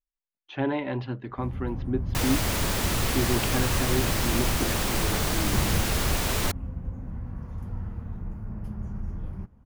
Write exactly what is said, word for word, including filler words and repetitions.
Chaney entered the conference mid-speed, choosing Calipari in the mid-section.